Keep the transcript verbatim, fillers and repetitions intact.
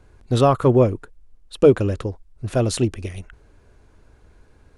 Nazaka woke, spoke a little, and fell asleep again.